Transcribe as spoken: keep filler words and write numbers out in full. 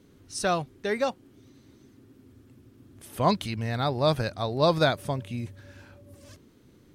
So there you go. Funky, man. I love it. I love that funky